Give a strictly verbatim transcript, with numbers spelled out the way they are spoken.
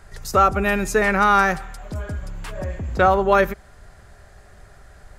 Stopping in and saying hi. Tell the wife.